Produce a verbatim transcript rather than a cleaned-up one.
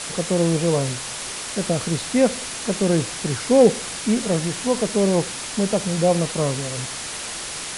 которого вы желаете. Это о Христе, который пришел, и Рождество, которого мы так недавно праздновали.